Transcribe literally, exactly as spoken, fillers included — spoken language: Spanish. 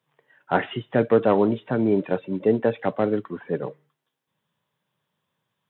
Asiste al protagonista mientras intenta escapar del crucero.